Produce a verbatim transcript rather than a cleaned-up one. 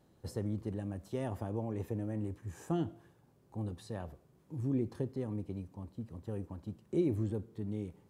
la stabilité de la matière, enfin bon, les phénomènes les plus fins qu'on observe, vous les traitez en mécanique quantique, en théorie quantique, et vous obtenez